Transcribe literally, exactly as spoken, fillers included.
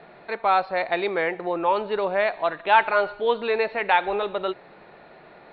हमारे पास है एलिमेंट वो नॉन जीरो है और क्या ट्रांसपोज लेने से डायगोनल बदल